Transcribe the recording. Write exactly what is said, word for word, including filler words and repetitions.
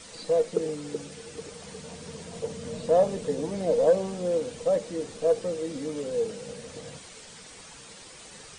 Sati, Savitri, Muna, Raul, Sati, Sapavi, you